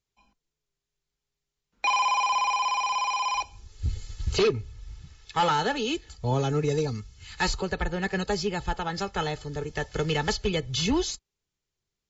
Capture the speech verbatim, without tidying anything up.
Sí. Hola, David. Hola, Núria, digue'm. Escolta, perdona que no t'hagi agafat abans el telèfon, de veritat, però mira, m'has pillat just